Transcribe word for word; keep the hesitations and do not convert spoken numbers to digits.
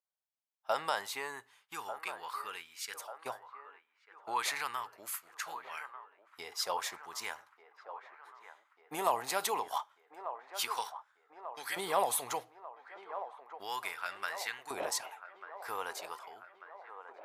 韩半仙又给我喝了一些草药，我身上那股腐臭味也消失不见了。您老人家救了我，以后我给您养老送终。我给韩半仙跪了下来，磕了几个头。